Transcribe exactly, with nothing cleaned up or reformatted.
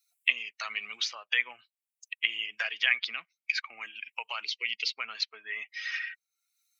Eh, también me gustaba Tego. Eh, Daddy Yankee, ¿no? Que es como el, el papá de los pollitos. Bueno, después de